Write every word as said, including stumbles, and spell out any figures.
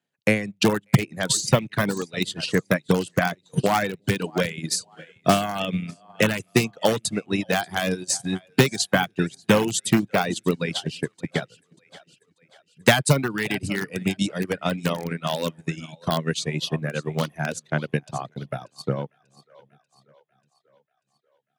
and George Paton have some kind of relationship that goes back quite a bit of ways. Um, and I think ultimately that has the biggest factors, those two guys' relationship together. That's underrated here and maybe even unknown in all of the conversation that everyone has kind of been talking about. So